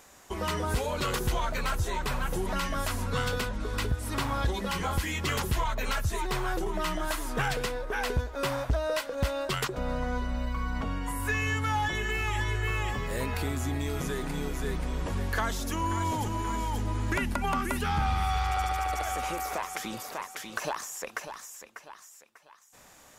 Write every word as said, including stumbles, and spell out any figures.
Vole un foie na chick. Ma video foie na chick. N K Z music, music. Cash two. Beat monster. It's a hit factory, factory. Classic, classic, classic, classic.